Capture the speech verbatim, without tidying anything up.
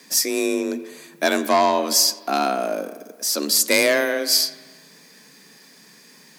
scene that involves uh, some stairs